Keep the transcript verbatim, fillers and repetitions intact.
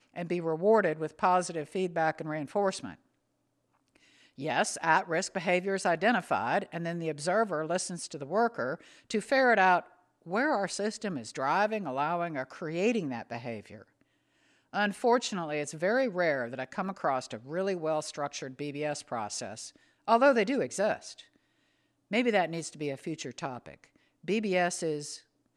and be rewarded with positive feedback and reinforcement. Yes, at-risk behavior is identified, and then the observer listens to the worker to ferret out where our system is driving, allowing, or creating that behavior. Unfortunately, it's very rare that I come across a really well-structured B B S process, although they do exist. Maybe that needs to be a future topic. B B S is